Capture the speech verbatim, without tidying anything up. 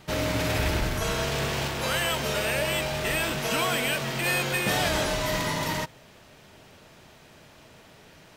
Rampage is doing it in the air.